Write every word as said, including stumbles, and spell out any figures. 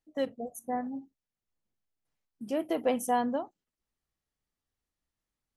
Estoy pensando, yo estoy pensando